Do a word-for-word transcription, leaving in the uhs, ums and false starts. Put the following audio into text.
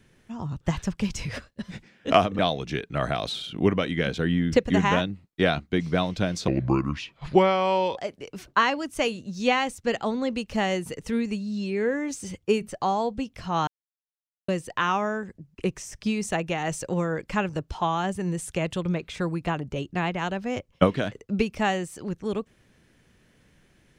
Oh, that's okay too. uh, acknowledge it in our house. What about you guys? Are you tip of you the hat? Ben? Yeah, big Valentine's celebrators. Well, I would say yes, but only because through the years, it's all because it was our excuse, I guess, or kind of the pause in the schedule to make sure we got a date night out of it. Okay. Because with little